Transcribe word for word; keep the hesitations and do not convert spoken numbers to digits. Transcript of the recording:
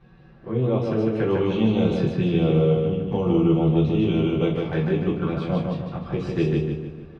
Oui, alors c'est vrai qu'à l'origine, heu, c'était, heu, uniquement le le vendredi, le Black Friday, l'opération. Après c'est